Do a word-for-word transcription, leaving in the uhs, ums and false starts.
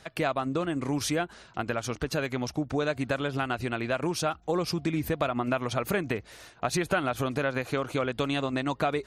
que abandonen Rusia ante la sospecha de que Moscú pueda quitarles la nacionalidad rusa o los utilice para mandarlos al frente. Así están las fronteras de Georgia o Letonia, donde no cabe